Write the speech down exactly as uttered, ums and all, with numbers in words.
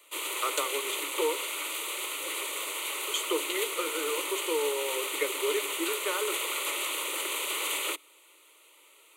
ανταγωνιστικό στο, ε, όπως το, την κατηγορία που είναι άλλος.